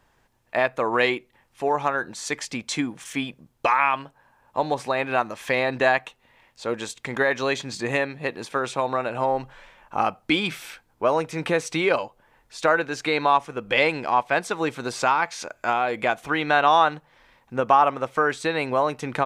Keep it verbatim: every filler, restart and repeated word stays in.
at the rate. four hundred sixty-two feet bomb. Almost landed on the fan deck. So just congratulations to him hitting his first home run at home. Uh, Beef, Wellington Castillo, started this game off with a bang offensively for the Sox. Uh, got three men on in the bottom of the first inning. Wellington comes